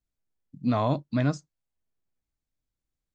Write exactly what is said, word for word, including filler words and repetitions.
No, menos.